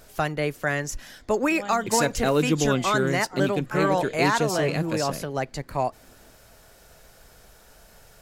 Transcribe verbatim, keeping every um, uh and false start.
Fun day, friends. But we are going to feature on that little girl, Adeline, who we also like to call